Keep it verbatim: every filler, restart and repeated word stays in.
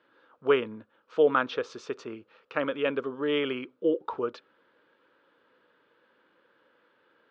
win for Manchester City came at the end of a really awkward